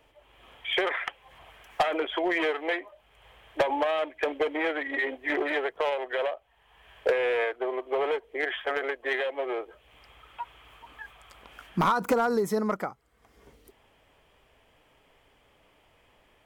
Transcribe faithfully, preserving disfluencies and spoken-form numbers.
shir aan isugu yeernay dhammaan kambaniyada iyo N G O-yada ka howlgala ee dawlad goboleedka Hirshabelle deegaamadooda. maxaad kala hadlayseen markaa?